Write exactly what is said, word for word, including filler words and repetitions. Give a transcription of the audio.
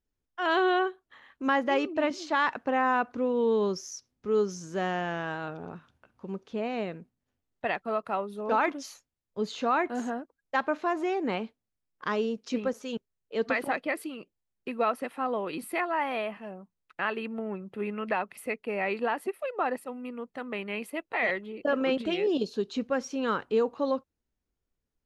Aham. Mas daí para chá, para pros, pros, ah, como que é? Pra colocar os outros. Shorts? Os shorts? Aham, Dá para fazer, né? Aí, tipo sim. assim, eu tô Mas só falando. que assim, igual você falou, e se ela erra ali muito e não dá o que você quer? Aí lá se for embora, só um minuto também, né? Aí você perde o Também dia. tem isso, tipo assim, ó, eu coloquei.